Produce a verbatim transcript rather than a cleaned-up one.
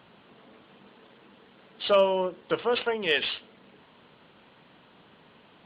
So the first thing is